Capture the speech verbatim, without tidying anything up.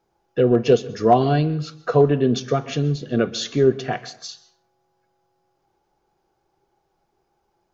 There were just drawings, coded instructions, and obscure texts.